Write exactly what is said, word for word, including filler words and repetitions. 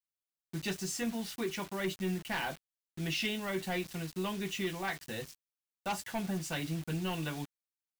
With just a simple switch operation in the cab, the machine rotates on its longitudinal axis, thus compensating for non-level